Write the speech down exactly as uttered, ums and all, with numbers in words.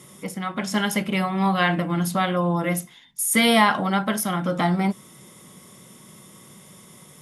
que si una persona se crió en un hogar de buenos valores, sea una persona totalmente